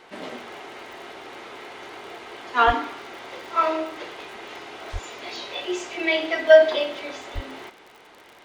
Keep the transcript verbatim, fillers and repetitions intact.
Todd? Um, special eggs can make the book interesting.